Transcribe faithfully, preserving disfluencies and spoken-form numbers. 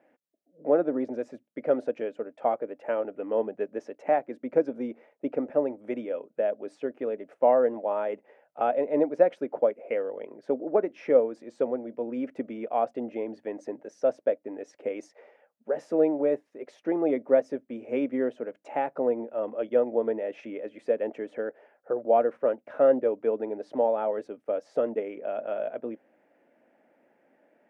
one of the reasons this has become such a sort of talk of the town of the moment, that this attack, is because of the, the compelling video that was circulated far and wide, uh, and, and it was actually quite harrowing. So what it shows is someone we believe to be Austin James Vincent, the suspect in this case, wrestling with extremely aggressive behavior, sort of tackling um, a young woman as she, as you said, enters her, her waterfront condo building in the small hours of uh, Sunday, uh, uh, I believe,